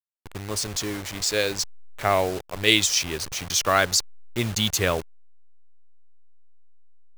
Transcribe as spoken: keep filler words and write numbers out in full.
you can listen to. She says how amazed she is, and she describes in detail